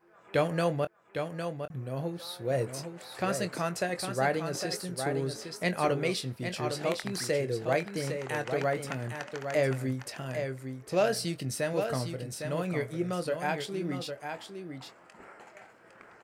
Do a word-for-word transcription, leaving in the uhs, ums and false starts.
Don't know much. Don't know much. No sweats. No Constant contacts, Constant writing assistant tools, assistant and automation features and automation help you features say the right thing at the right time, right every time. Every time. Plus, you can send with Plus confidence, knowing with confidence, your emails are actually reached.